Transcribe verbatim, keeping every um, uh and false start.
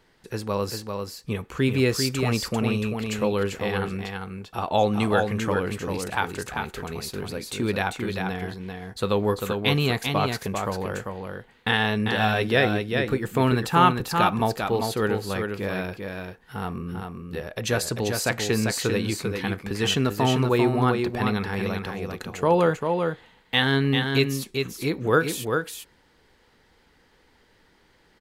as well as as well as you know previous, you know, previous twenty twenty controllers, controllers and, and uh, all newer uh, all controllers, controllers released after twenty twenty. So there's like two so adapters, like two adapters in, there. in there. So they'll work so for they'll any, work for Xbox, any Xbox controller. controller. And, and uh, yeah, uh, you, yeah, you put your phone in the top. It's got multiple sort of like uh, um, um, adjustable, adjustable sections, sections so that you can so kind of position the phone the way you want, depending on how you like to hold the controller. And it's it's it works. It works.